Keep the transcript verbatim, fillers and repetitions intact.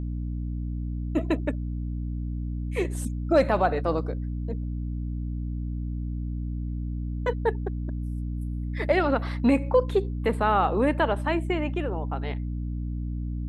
すっごい束で届く。え、でもさ、根っこ切ってさ、植えたら再生できるのかね？